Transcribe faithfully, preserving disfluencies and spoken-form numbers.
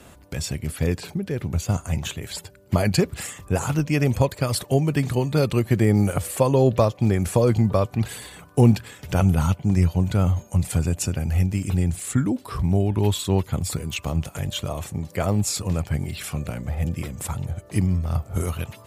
besser gefällt, mit der du besser einschläfst. Mein Tipp, lade dir den Podcast unbedingt runter, drücke den Follow-Button, den Folgen-Button und dann laden dir runter und versetze dein Handy in den Flugmodus. So kannst du entspannt einschlafen, ganz unabhängig von deinem Handyempfang immer hören.